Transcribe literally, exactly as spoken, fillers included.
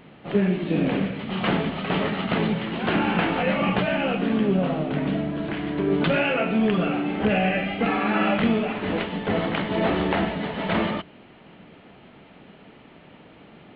Ah, é uma bela dura, bela dura, testa dura.